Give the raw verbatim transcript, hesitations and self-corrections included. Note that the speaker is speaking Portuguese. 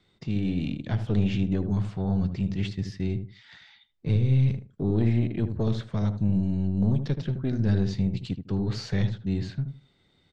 te afligir de alguma forma, te entristecer. É, hoje eu posso falar com muita tranquilidade assim de que estou certo disso,